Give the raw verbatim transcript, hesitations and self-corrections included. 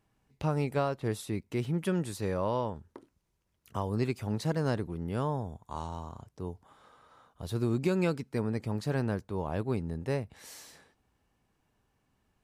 팡이가 될 수 있게 힘 좀 주세요. 아, 오늘이 경찰의 날이군요. 아, 또, 아, 저도 의경이었기 때문에 경찰의 날 또 알고 있는데,